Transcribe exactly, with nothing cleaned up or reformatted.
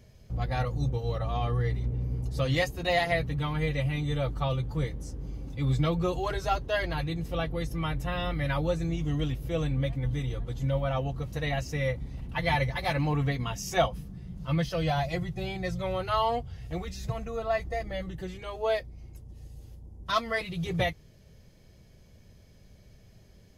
I got an Uber order already. So yesterday I had to go ahead and hang it up, call it quits. It was no good orders out there, and I didn't feel like wasting my time, and I wasn't even really feeling making the video. But you know what? I woke up today, I said, I gotta, I gotta motivate myself. I'm gonna show y'all everything that's going on, and we're just gonna do it like that, man, because you know what? I'm ready to get back